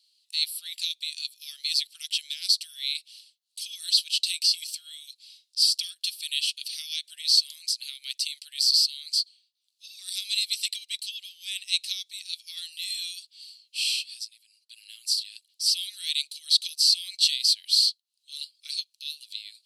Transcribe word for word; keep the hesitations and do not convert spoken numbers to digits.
a free copy of our Music Production Mastery course, which takes you through start to finish of how I produce songs and how my team produces songs. Or how many of you think it would be cool to win a copy of our new, shh, hasn't even been announced yet, songwriting course called Song Chasers? Well, I hope all of you